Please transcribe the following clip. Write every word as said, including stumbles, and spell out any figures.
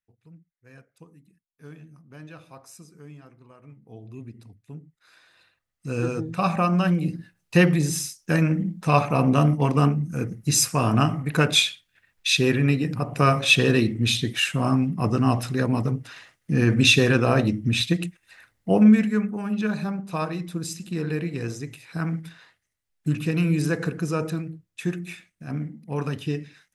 toplum veya to- ön- bence haksız ön yargıların olduğu bir toplum. Hı Ee, hı. Tahran'dan Tebriz'den Tahran'dan oradan e, İsfahan'a birkaç şehrini hatta şehre gitmiştik. Şu an adını hatırlayamadım. Ee, bir şehre daha gitmiştik. on bir gün boyunca hem tarihi turistik yerleri gezdik hem ülkenin yüzde kırkı zaten Türk. Hem oradaki